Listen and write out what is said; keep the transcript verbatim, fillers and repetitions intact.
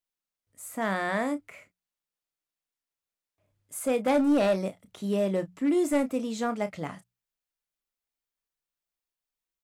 cinq. C'est Daniel qui est le plus intelligent de la classe.